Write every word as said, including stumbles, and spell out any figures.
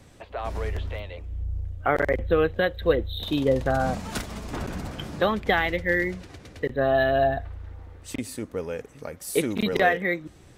Last operator standing. Alright, so it's that Twitch. She is, uh... don't die to her, because, uh... she's super lit. Like, super lit. If you die to her...